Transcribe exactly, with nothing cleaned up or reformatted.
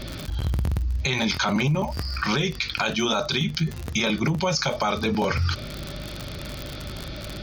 En el camino, Rick ayuda a Trip y al grupo a escapar de Borg.